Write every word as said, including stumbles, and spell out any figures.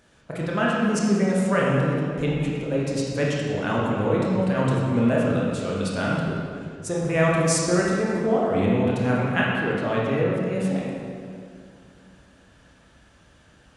I could imagine he's giving a friend a little pinch of the latest vegetable alkaloid, not out of malevolence, you understand, but simply out of a spirit of inquiry in order to have an accurate idea of the effect.